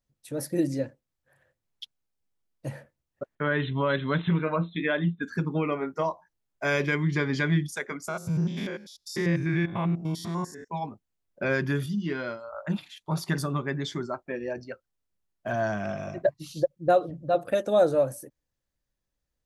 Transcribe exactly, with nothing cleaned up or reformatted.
Tu vois ce que je veux dire? Ouais, je vois, je vois, c'est vraiment surréaliste, c'est très drôle en même temps. Euh, j'avoue que j'avais jamais vu ça comme ça. C'est ces formes euh, de vie, euh, je pense qu'elles en auraient des choses à faire et à dire. Euh, Et d'a- d'a- D'après toi, genre,